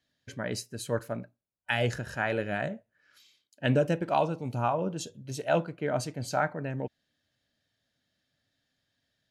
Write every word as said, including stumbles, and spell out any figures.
maar is het een soort van eigen geilerij. En dat heb ik altijd onthouden. Dus, dus elke keer als ik een zaakwaarnemer